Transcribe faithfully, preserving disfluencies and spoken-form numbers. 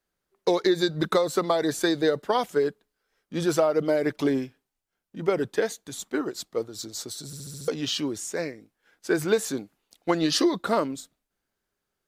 Or is it because somebody say they're a prophet, you just automatically, you better test the spirits, brothers and sisters. This is what Yeshua is saying. It says, listen, when Yeshua comes,